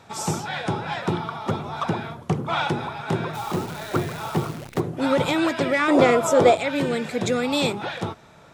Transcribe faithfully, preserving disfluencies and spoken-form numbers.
We would end with the round dance so that everyone could join in.